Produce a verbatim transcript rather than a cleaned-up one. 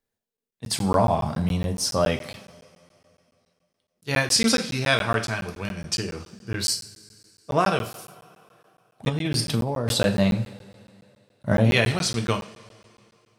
it's raw. I mean, it's like... Yeah, it seems like he had a hard time with women, too. There's a lot of... Well, he was divorced, I think. Right? Yeah, he must have been going...